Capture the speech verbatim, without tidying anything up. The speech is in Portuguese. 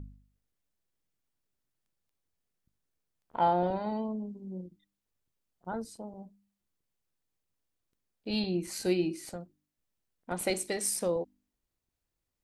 Ah, arrasou. Isso, isso. Umas seis pessoas.